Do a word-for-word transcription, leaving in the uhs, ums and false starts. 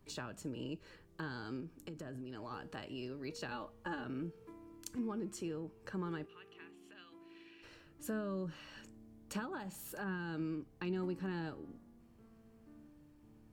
reached out to me. Um, it does mean a lot that you reached out um, and wanted to come on my podcast. So, so tell us, um, I know we kind of